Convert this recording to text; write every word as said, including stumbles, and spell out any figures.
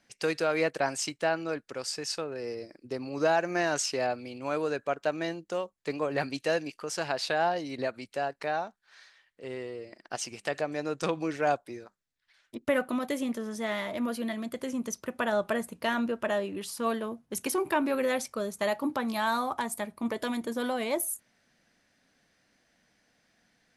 Estoy todavía transitando el proceso de, de mudarme hacia mi nuevo departamento. Tengo la mitad de mis cosas allá y la mitad acá, eh, así que está cambiando todo muy rápido. Y- Pero ¿cómo te sientes? O sea, emocionalmente te sientes preparado para este cambio, para vivir solo. Es que es un cambio drástico de estar acompañado a estar completamente solo es.